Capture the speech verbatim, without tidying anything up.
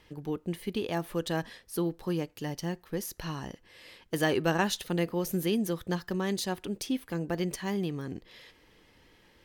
geboten für die Erfurter, so Projektleiter Chris Pahl. Er sei überrascht von der großen Sehnsucht nach Gemeinschaft und Tiefgang bei den Teilnehmern.